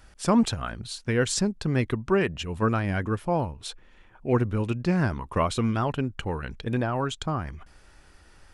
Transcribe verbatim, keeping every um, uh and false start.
Sometimes they are sent to make a bridge over Niagara Falls, or to build a dam across a mountain torrent in an hour's time.